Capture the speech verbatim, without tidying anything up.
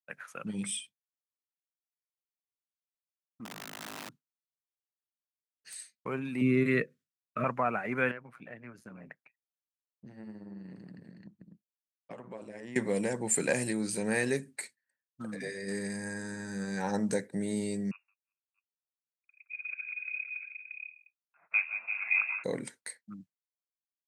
أكثر. ماشي. قُل لي أربع لعيبة لعبوا في الأهلي والزمالك. إمم، أربع لعيبة لعبوا في الأهلي والزمالك. إمم. آآ عندك مين؟ هاقول لك. إمم.